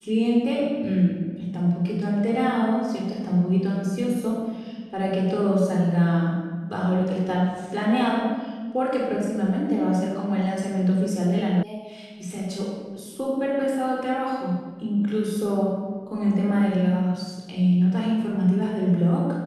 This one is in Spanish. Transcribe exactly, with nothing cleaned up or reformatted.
cliente mm, está un poquito alterado, ¿cierto? Está un poquito ansioso para que todo salga bajo lo que está planeado, porque próximamente va a ser como el lanzamiento oficial de la nueva y se ha hecho súper pesado el trabajo, incluso con el tema de las eh, notas informativas del blog.